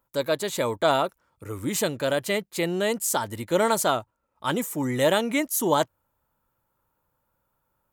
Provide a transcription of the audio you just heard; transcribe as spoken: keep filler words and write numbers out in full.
सप्तकाच्या शेवटाक रवी शंकराचें चेन्नयंत सादरीकरण आसा आनी फुडले रांगेंत सुवात